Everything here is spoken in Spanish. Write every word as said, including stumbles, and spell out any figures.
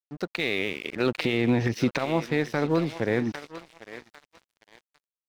Siento que lo que necesitamos es algo diferente.